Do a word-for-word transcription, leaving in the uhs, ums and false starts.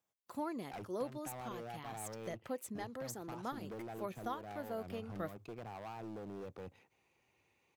CoreNet Global's podcast that puts members on the mic for thought-provoking... No hay que grabarlo ni después...